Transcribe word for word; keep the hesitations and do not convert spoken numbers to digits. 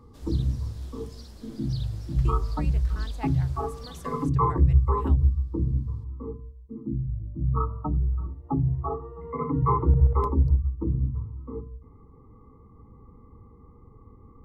Feel free to contact our customer service department for help.